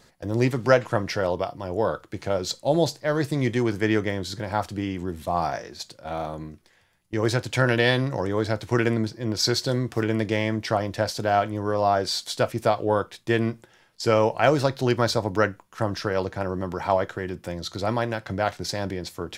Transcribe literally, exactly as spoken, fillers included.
and then leave a breadcrumb trail about my work, because almost everything you do with video games is going to have to be revised. Um, you always have to turn it in, or you always have to put it in the, in the system, put it in the game, try and test it out, and you realize stuff you thought worked didn't. So I always like to leave myself a breadcrumb trail to kind of remember how I created things, because I might not come back to this ambience for two